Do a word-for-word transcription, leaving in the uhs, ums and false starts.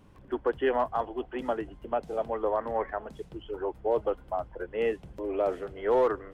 După ce am făcut prima legitimație la Moldova nouă și am început să joc fotbal, să mă antrenez la junior,